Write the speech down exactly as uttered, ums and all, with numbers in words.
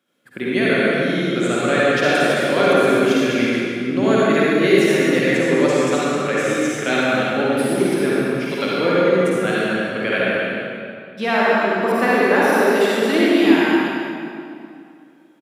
примеров и разобрать частные ситуации в личной жизни. Но перед этим я хотел бы вас, Александр, попросить кратко напомнить слушателям, что такое эмоциональное выгорание. Я повторю, да, свою точку зрения.